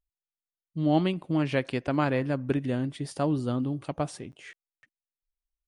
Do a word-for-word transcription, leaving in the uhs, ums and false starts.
Um homem com uma jaqueta amarela brilhante está usando um capacete.